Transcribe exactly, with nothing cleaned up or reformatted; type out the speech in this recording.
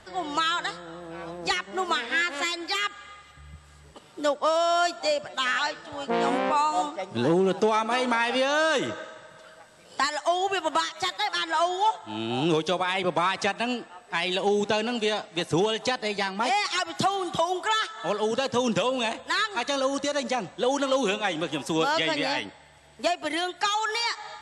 กูเมานะจับนู่นมาหาแสนจับหนุกเอ้ยเจ็บดาวช่วยยมปองรู้เลยตัวไม่ไม่พี่เอ้ยแต่ละอูbị bà chặt đấy bạn là u ngồi cho ai bà bà chặt nắng ai là u tới nắng việc việc xua chặt đây giang mấy ai bị thun thun cái đó u tới thun thun nghe ai chẳng là u tiếc anh chẳng là u nó u hưởng ảnh mà kiểm xua dây với ảnh dây bị đường câu nè